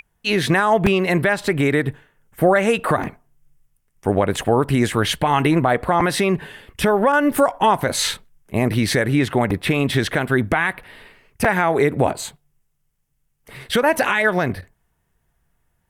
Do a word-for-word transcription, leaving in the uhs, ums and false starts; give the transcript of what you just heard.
is now being investigated for a hate crime. For what it's worth, he is responding by promising to run for office. And he said he is going to change his country back to how it was. So that's Ireland.